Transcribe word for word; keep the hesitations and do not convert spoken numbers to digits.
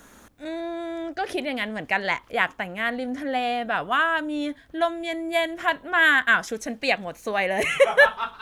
อืมก็คิดอย่างนั้นเหมือนกันแหละอยากแต่งงานริมทะเลแบบว่ามีลมเย็นๆพัดมาอ้าวชุดฉันเปียกหมดซวยเลย